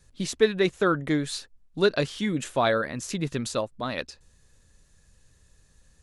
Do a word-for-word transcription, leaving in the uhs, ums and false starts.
He spitted a third goose, lit a huge fire, and seated himself by it.